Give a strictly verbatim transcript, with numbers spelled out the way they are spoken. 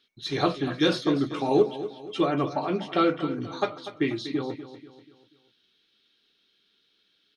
Sie hat sich gestern getraut zu einer Veranstaltung im Hackspace hier.